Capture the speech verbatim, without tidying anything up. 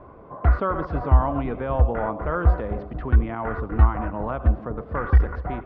Services are only available on Thursdays between the hours of nine and eleven for the first six people.